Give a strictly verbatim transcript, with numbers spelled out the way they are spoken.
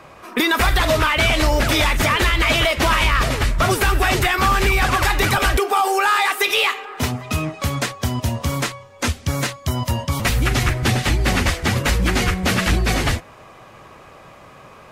linapata goma lenu ukiachana na ile kwaya. Babu zangu wa Indemoni hapo kati kama tupo Ulaya, sikia.